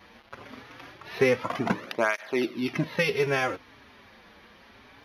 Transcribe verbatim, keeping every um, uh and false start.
See if I can, right, so you can see it in there